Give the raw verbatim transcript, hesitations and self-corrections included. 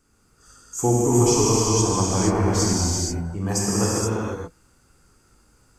Fou professor del Conservatori de Messina i mestre de capella.